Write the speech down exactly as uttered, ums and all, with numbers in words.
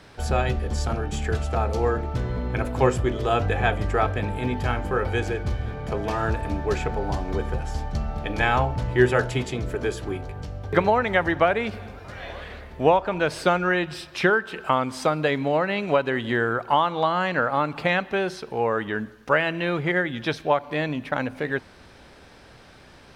Site at sunridge church dot org, and of course we'd love to have you drop in anytime for a visit to learn and worship along with us. And now here's our teaching for this week. Good morning, everybody. Welcome to Sunridge Church on Sunday morning. Whether you're online or on campus or you're brand new here, you just walked in and you're trying to figure